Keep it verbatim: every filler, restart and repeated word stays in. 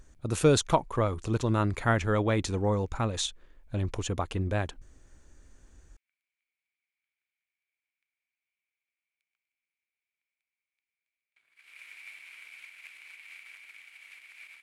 At the first cockcrow, the little man carried her away to the royal palace and then put her back in bed.